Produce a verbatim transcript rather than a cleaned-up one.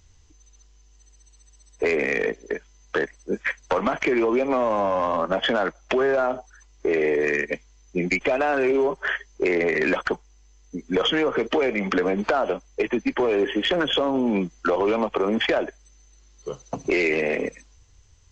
eh, por más que el gobierno nacional pueda eh, indicar algo, eh, los que los únicos que pueden implementar este tipo de decisiones son los gobiernos provinciales. Eh,